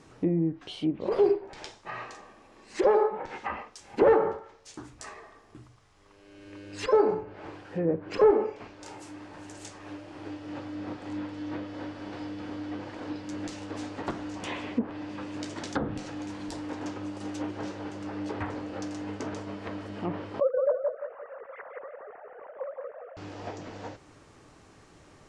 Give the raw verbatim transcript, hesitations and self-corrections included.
Yksiva. Hög.